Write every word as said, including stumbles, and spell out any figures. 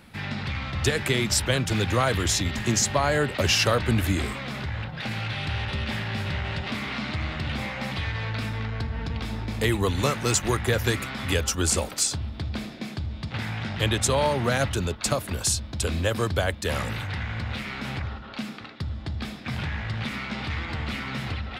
Decades spent in the driver's seat inspired a sharpened view. A relentless work ethic gets results. And it's all wrapped in the toughness to never back down.